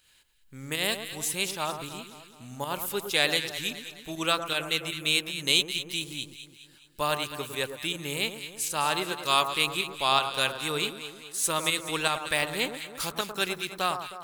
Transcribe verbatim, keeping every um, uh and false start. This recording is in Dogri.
में कुसै शा बी मर्फ चैलेंज गी पूरा करने दी मेद नेईं कीती ही, पर इक व्यक्ति ने सारी रकावटें गी पार करदे होई समें कोला पैह्‌लें खत्म करी दित्ता।